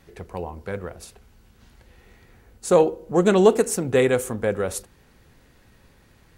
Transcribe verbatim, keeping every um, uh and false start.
to prolong bed rest. So we're going to look at some data from bed rest.